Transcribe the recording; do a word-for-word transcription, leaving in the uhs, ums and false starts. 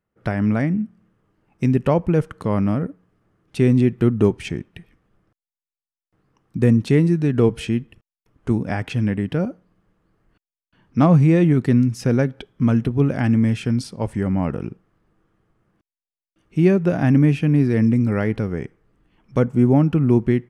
timeline. In the top left corner, change it to dope sheet. Then change the dope sheet to action editor. Now here you can select multiple animations of your model. Here the animation is ending right away, but we want to loop it